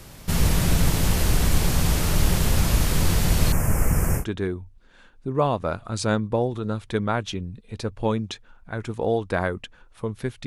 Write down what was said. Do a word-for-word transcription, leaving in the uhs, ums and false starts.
to do. The rather, as I am bold enough to imagine it a point out of all doubt from fifty